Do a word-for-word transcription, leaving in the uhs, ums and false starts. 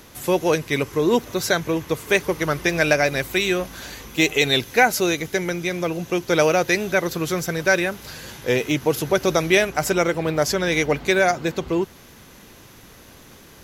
foco en que los productos sean productos frescos que mantengan la cadena de frío, que en el caso de que estén vendiendo algún producto elaborado tenga resolución sanitaria, eh, y por supuesto también hacer las recomendaciones de que cualquiera de estos productos